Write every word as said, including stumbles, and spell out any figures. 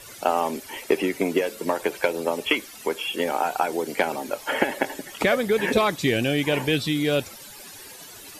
um, if you can get DeMarcus Cousins on the cheap, which, you know, I, I wouldn't count on, though. Kevin, good to talk to you. I know you got a busy uh,